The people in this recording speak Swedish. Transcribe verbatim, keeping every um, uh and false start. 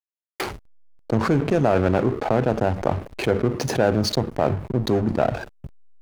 De sjuka larverna upphörde att äta, kröp upp till trädens toppar och dog där.